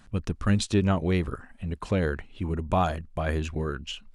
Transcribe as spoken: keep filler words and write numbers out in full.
But the prince did not waver, and declared he would abide by his words.